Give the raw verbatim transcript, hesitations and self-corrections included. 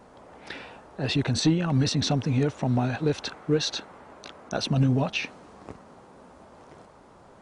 As you can see, I'm missing something here from my left wrist. That's my new watch.